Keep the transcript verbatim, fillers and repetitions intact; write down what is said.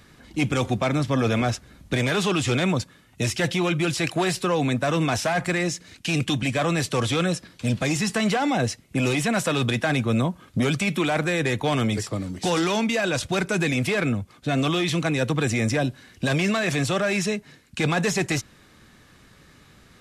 y preocuparnos por los demás. Primero solucionemos. Es que aquí volvió el secuestro, aumentaron masacres, quintuplicaron extorsiones. El país está en llamas, y lo dicen hasta los británicos, ¿no? Vio el titular de The Economist. Economist. Colombia a las puertas del infierno. O sea, no lo dice un candidato presidencial. La misma defensora dice que más de setecientos...